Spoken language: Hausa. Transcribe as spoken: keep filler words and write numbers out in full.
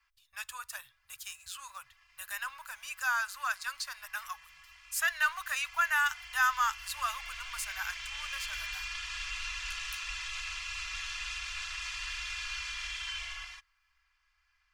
na Total da ke Zoo Road, daga nan muka miƙa zuwa junction na ɗan Agundi. Sannan muka yi kwana dama zuwa rukunin masana'antu na Sharaɗa.